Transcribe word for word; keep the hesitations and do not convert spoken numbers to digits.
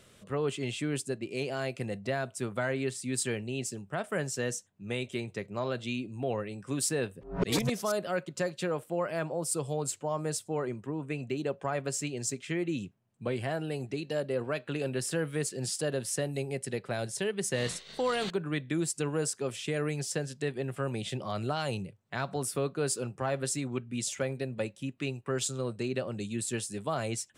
approach ensures that the A I can adapt to various user needs and preferences, making technology more inclusive. The unified architecture of four M also holds promise for improving data privacy and security. By handling data directly on the service instead of sending it to the cloud services, four M could reduce the risk of sharing sensitive information online. Apple's focus on privacy would be strengthened by keeping personal data on the user's device